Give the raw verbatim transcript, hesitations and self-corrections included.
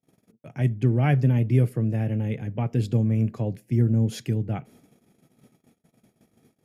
I derived an idea from that, and I, I bought this domain called fear no skill dot com.